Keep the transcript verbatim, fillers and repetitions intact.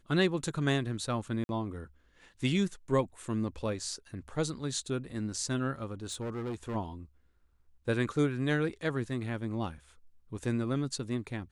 Unable to command himself any longer, the youth broke from the place and presently stood in the center of a disorderly throng that included nearly everything having life within the limits of the encampment.